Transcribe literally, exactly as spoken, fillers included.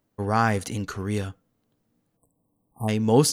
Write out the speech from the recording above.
arrived in Korea. I most